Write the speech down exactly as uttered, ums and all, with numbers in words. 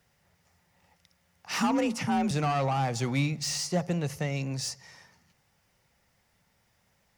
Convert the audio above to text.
How many times in our lives are we step into things